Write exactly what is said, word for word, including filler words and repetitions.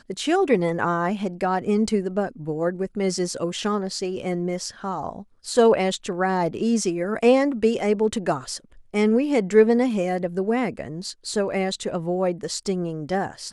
The children and I had got into the buckboard with Missus O'Shaughnessy and Miss Hall, so as to ride easier and be able to gossip, and we had driven ahead of the wagons so as to avoid the stinging dust.